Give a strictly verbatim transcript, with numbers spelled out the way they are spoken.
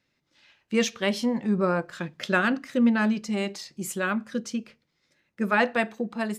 Wir sprechen über Clankriminalität, Islamkritik, Gewalt bei Pro-Palästinensern,